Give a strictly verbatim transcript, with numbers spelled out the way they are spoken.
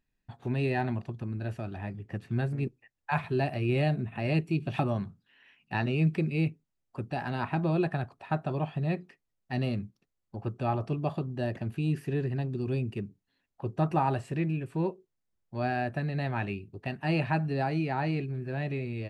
حكومية يعني مرتبطة بمدرسة ولا حاجة، كانت في مسجد. أحلى أيام حياتي في الحضانة. يعني يمكن إيه، كنت أنا حابب أقول لك، أنا كنت حتى بروح هناك أنام. وكنت على طول باخد، كان في سرير هناك بدورين كده، كنت أطلع على السرير اللي فوق وتاني نايم عليه. وكان أي حد أي عيل من زمايلي